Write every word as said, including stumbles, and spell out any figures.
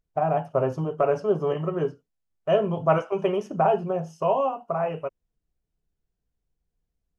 Caraca, parece, parece mesmo, lembra mesmo. É, não- parece que não tem nem cidade, né? Só a praia.